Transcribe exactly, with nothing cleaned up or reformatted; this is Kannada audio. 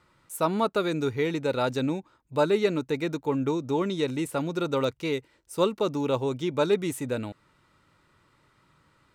ಸಮ್ಮತವೆಂದು ಹೇಳಿದ ರಾಜನು ಬಲೆಯನ್ನು ತೆಗೆದುಕೊಂಡು ದೋಣಿಯಲ್ಲಿ ಸಮುದ್ರದೊಳಕ್ಕೇ ಸ್ವಲ್ಪ ದೂರ ಹೋಗಿ ಬಲೆ ಬೀಸಿದನು